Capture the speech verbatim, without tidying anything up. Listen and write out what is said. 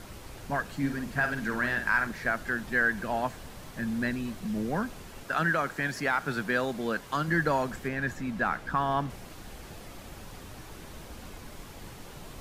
Mark Cuban, Kevin Durant, Adam Schefter, Jared Goff, and many more. The Underdog Fantasy app is available at underdog fantasy dot com.